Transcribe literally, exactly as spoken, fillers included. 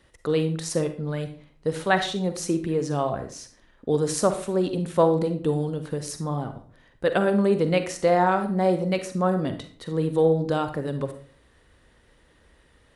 gleamed certainly the flashing of Sepia's eyes, or the softly enfolding dawn of her smile, but only the next hour, nay, the next moment, to leave all darker than before.